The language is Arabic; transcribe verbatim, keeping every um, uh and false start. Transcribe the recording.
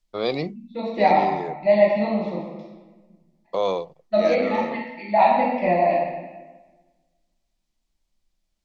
فاهماني؟ شفت يا احمد، يعني جالك يوم وشفت. اه طب ايه اللي يعني عندك اللي عندك آه،